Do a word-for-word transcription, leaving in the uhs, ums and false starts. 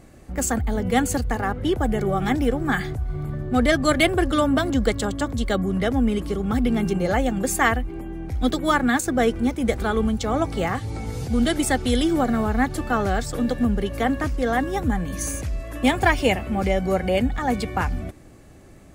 kesan elegan serta rapi pada ruangan di rumah. Model gorden bergelombang juga cocok jika Bunda memiliki rumah dengan jendela yang besar. Untuk warna sebaiknya tidak terlalu mencolok ya. Bunda bisa pilih warna-warna two colors untuk memberikan tampilan yang manis. Yang terakhir, model gorden ala Jepang.